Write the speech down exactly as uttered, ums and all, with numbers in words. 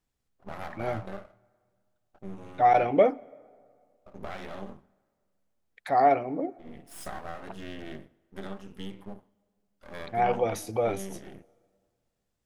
né? Banana com Caramba, baião caramba. e salada de grão de bico, é, Ah, eu grão de gosto, gosto. bico